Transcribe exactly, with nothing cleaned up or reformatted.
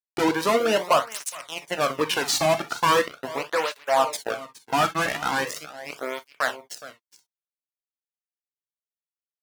So it is only a month, evening on which I saw the card in the window at Wandsworth. Margaret and I seemed old friends.